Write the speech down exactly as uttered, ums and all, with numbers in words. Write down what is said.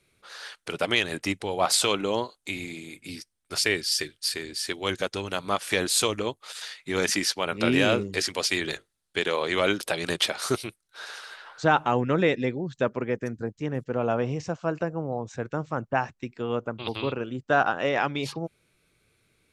Pero también el tipo va solo y, y, no sé, se, se, se vuelca toda una mafia él solo y vos decís, bueno, en realidad Sí. es imposible, pero igual está bien hecha. O sea, a uno le, le gusta porque te entretiene, pero a la vez esa falta como ser tan fantástico, tan poco Ujú. realista, a, eh, a mí es como